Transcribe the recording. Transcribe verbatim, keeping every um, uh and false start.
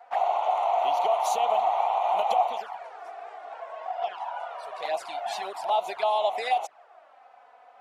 He's got seven, and the Dockers are... Switkowski, Shields loves a goal off the outside.